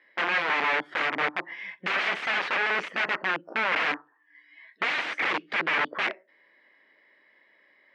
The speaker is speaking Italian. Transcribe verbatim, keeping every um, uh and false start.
Il farmaco deve essere somministrato con cura. L'ha scritto dunque